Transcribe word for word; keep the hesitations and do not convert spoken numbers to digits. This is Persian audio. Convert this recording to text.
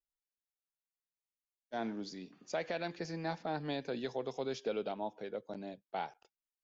چند روزی سعی کردم کسی نفهمه تا یه خورده خودش دل و دماغ پیدا کنه. بعد